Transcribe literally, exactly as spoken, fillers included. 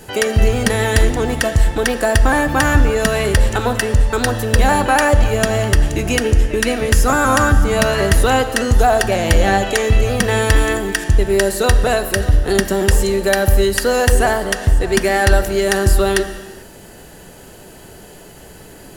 Monica, Monica, find me away. I'm wanting, I'm wanting your body away. You give me, you give me something away. Swear to God, yeah, I can't deny. Baby, you're so perfect. Anytime I see you, girl, I feel so excited. Baby, girl, I love you, I swear.